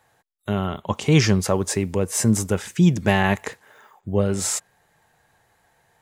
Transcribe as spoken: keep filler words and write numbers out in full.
uh, occasions, I would say, but since the feedback was